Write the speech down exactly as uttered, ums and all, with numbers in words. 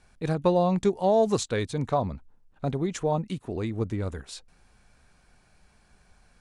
It had belonged to all the states in common, and to each one equally with the others.